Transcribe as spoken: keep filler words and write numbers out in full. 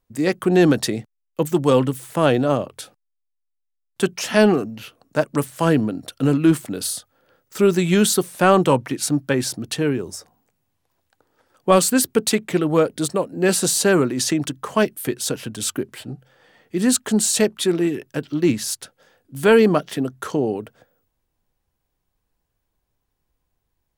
the equanimity of the world of fine art, to challenge that refinement and aloofness through the use of found objects and base materials. Whilst this particular work does not necessarily seem to quite fit such a description, it is conceptually, at least, very much in accord